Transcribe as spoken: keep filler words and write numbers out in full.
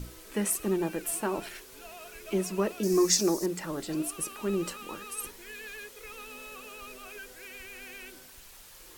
This in and of itself is what emotional intelligence is pointing towards.